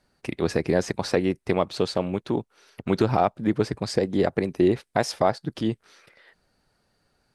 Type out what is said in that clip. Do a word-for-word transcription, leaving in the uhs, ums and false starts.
Que você é criança, você consegue ter uma absorção muito, muito rápida e você consegue aprender mais fácil do que